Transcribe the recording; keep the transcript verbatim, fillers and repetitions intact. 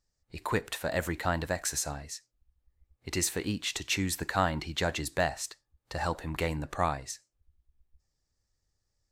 equipped for every kind of exercise. It is for each to choose the kind he judges best to help him gain the prize.